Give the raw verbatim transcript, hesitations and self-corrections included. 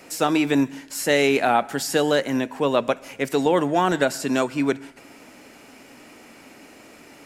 Some even say uh, Priscilla and Aquila, but if the Lord wanted us to know, he would